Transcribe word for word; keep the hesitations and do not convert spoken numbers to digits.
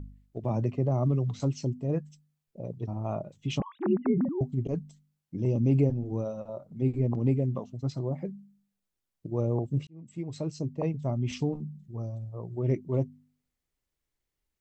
وبعد كده عملوا مسلسل تالت آه، بتاع في شخص جداد اللي هي ميجان وميجان ونيجان بقوا في مسلسل واحد. و- وفي في مسلسل تاني بتاع ميشون و- وريك وريك